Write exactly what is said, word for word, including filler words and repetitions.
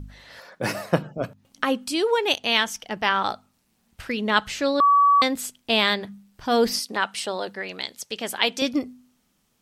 I do want to ask about prenuptial agreements and post-nuptial agreements, because I didn't